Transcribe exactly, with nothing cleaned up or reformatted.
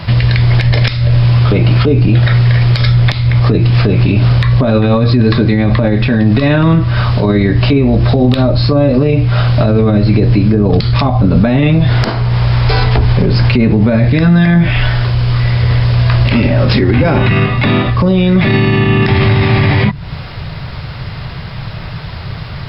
Clicky, clicky. Clicky, clicky. By the way, always do this with your amplifier turned down or your cable pulled out slightly. Otherwise, you get the good old pop and the bang. There's the cable back in there. And here we go. Clean.